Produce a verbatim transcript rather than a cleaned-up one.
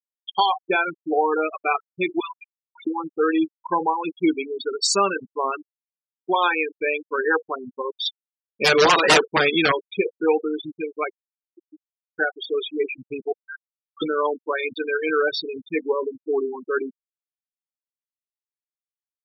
talk down in Florida about TIG welding, twenty-one thirty chromoly tubing. It was at a sun and fun fly-in thing for airplane folks. And a lot of airplane, you know, kit builders and things like Craft Association people in their own planes, and they're interested in TIG welding forty-one thirty.